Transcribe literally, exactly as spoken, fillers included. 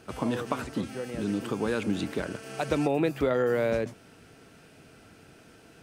La première partie de notre voyage musical. At the moment we are, uh...